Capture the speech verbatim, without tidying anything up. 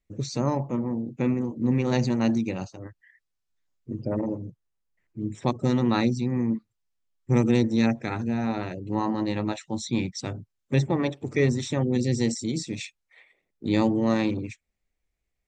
discussão para não, pra não não me lesionar de graça, né? Então, focando mais em progredir a carga de uma maneira mais consciente, sabe? Principalmente porque existem alguns exercícios e algumas